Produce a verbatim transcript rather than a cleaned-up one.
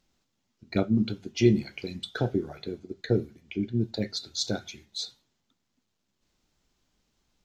The government of Virginia claims copyright over the code, including the text of statutes.